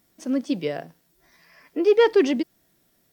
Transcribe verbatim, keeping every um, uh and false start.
на тебя. На тебя тут же